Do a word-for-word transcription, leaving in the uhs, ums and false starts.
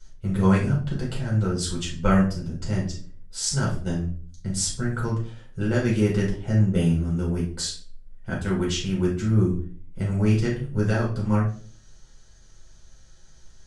and going up to the candles which burnt in the tent, snuffed them, and sprinkled levigated henbane on the wicks, after which he withdrew and waited without the mar-